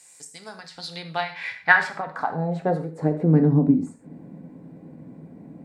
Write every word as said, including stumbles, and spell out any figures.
Das nehmen wir manchmal so nebenbei. Ja, ich habe halt gerade nicht mehr so viel Zeit für meine Hobbys.